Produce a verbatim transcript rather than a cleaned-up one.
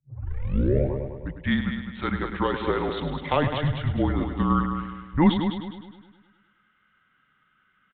McDavid's been setting up Draisaitl, so we're tied two two going to the third. No,